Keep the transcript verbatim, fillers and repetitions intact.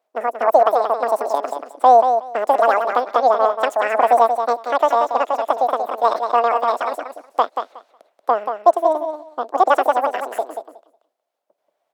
然后，我自己本身也会弄些心理学的东西，所以啊，就是比较聊跟跟艺人的相处啊，或者是一些哎开科学、学科科学、证据、证据之类的，都没有在小东西。对对对啊，所以就是，我觉得比较常见的是问答形式。